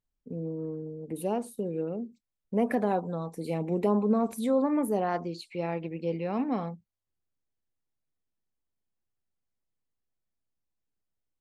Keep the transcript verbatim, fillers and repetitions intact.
Hmm, güzel soru. Ne kadar bunaltıcı? Yani buradan bunaltıcı olamaz herhalde hiçbir yer gibi geliyor ama.